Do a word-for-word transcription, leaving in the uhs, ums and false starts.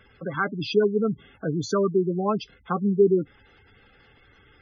We're happy to share with them as we celebrate the launch, help them go to